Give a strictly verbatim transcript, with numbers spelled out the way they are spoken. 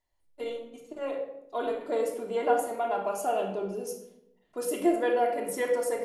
Eh, hice, o lo que estudié la semana pasada, entonces, pues sí que es verdad que en ciertos